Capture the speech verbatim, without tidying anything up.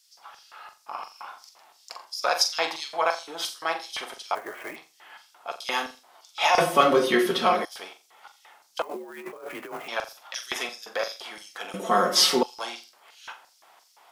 Uh, so that's an idea of what I use for my nature photography. Again, have fun with your photography. Don't worry about if you don't have everything in the bag here. You can acquire it slowly.